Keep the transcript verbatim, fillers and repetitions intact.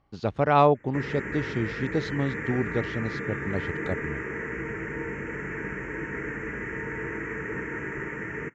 ظفر آو کنۄہ شیتھ تہٕ شیشیٖتھ تھس منٛز دوٗردرشنس پٮ۪ٹھ نشر کرنہٕ۔